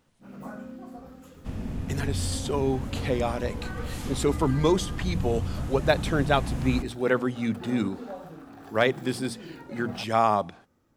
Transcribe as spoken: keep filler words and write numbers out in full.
And that is so chaotic. And so for most people, what that turns out to be is whatever you do, right? This is your job.